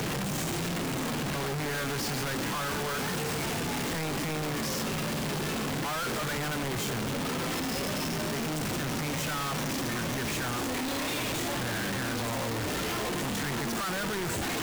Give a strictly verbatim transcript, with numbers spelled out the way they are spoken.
Over here, this is like artwork, paintings, art of animation. The paint shop, gift shop, that has all the trinkets. About every